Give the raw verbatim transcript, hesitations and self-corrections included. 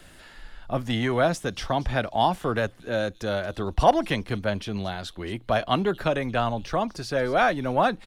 of the U S that Trump had offered at at, uh, at the Republican convention last week by undercutting Donald Trump to say, well, you know what?